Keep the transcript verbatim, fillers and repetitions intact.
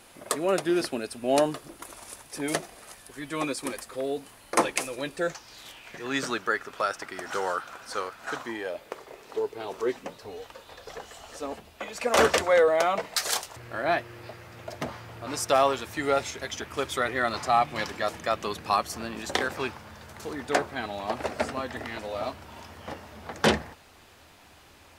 You want to do this when it's warm too. If you're doing this when it's cold, like in the winter, you'll easily break the plastic of your door. So it could be a door panel breaking tool. So you just kind of work your way around. All right. On this style, there's a few extra, extra clips right here on the top. We have got, got those pops, and then you just carefully pull your door panel off, slide your handle out.